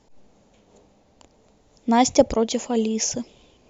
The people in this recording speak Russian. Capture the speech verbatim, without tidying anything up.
настя против алисы